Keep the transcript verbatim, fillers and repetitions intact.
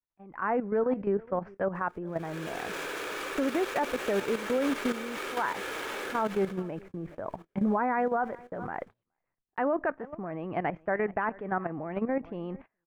And I really do feel so happy when I'm there. So this episode is going to reflect how Disney makes me feel and why I love it so much. I woke up this morning and I started back in on my morning routine